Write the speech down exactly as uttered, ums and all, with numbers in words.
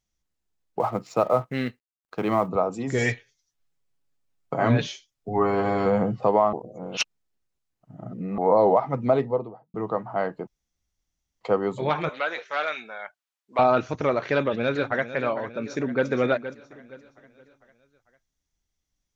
واحمد السقا، مم. كريم عبد العزيز، اوكي فاهم. ماشي. وطبعا و- واحمد مالك برضو بحب له كام حاجه كده، كده هو بيظبط. احمد مالك فعلا آه، بقى الفتره الاخيره بقى بينزل حاجات حلوه، او تمثيله بجد بدأ